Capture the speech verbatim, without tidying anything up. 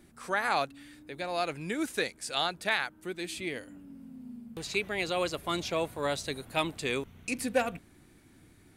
crowd. They've got a lot of new things on tap for this year. Sebring is always a fun show for us to come to. It's about